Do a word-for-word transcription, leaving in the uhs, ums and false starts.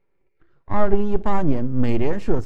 二零一八年美联社